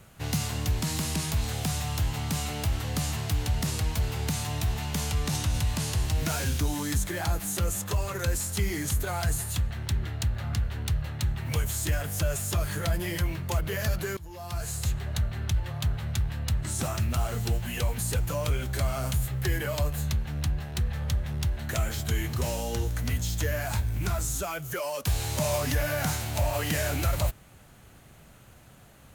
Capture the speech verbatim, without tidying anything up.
На льду искрятся скорость и страсть. Мы в сердце сохраним победы власть. За Нарву бьемся только вперед. Каждый гол к мечте нас зовет. Ое, ое, Нарва.